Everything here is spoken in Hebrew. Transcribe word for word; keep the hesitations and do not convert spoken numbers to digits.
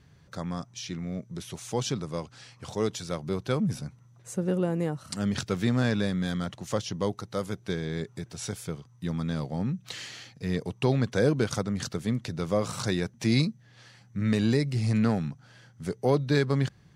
כמה שילמו בסופו של דבר. יכול להיות שזה הרבה יותר מזה. סביר להניח. המכתבים האלה מה, מהתקופה שבה הוא כתב את, את הספר יומני הרום. אותו הוא מתאר באחד המכתבים כדבר חייתי, מלא גהנום. ועוד במכתבים,